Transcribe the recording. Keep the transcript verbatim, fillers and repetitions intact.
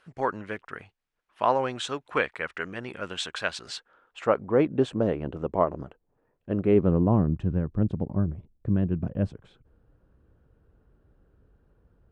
important victory, following so quick after many other successes, struck great dismay into the Parliament, and gave an alarm to their principal army, commanded by Essex.